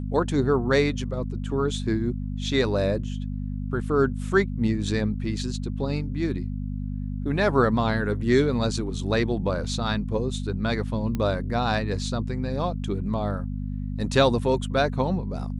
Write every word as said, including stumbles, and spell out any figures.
or to her rage about the tourists who, she alleged, preferred freak museum pieces to plain beauty, who never admired a view unless it was labeled by a signpost and megaphoned by a guide as something they ought to admire and tell the folks back home about.